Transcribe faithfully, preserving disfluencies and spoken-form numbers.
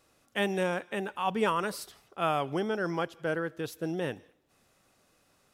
And, uh, and I'll be honest, uh, women are much better at this than men.